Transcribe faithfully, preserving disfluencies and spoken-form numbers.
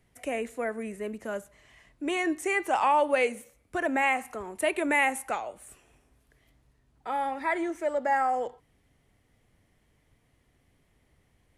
K for a reason, because men tend to always put a mask on. Take your mask off. Um, how do you feel about